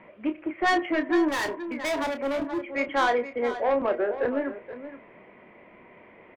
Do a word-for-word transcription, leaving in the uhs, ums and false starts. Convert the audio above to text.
bitkisel çözümle bize hani bunun hiçbir çaresinin olmadığı, ömür